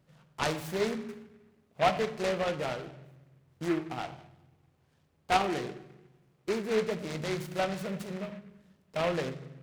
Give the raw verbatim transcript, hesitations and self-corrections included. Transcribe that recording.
I say, what a clever girl you are. তাহলে এই যে এটা কি, এটা এক্সক্লামেশন চিহ্ন, তাহলে